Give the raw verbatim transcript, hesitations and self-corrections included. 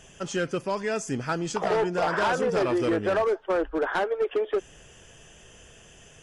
همچین اتفاقی هستیم همیشه تمرین دهنده از اون طرف داره میاد. جناب اسماعیل پور همینه که